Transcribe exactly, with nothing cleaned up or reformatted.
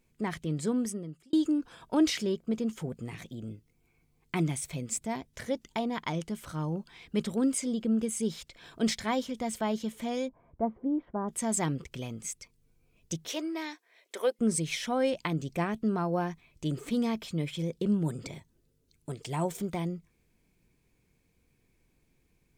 nach den sumsenden Fliegen und schlägt mit den Pfoten nach ihnen. An das Fenster tritt eine alte Frau mit runzeligem Gesicht und streichelt das weiche Fell, das wie schwarzer Samt glänzt. Die Kinder drücken sich scheu an die Gartenmauer, den Fingerknöchel im Munde und laufen dann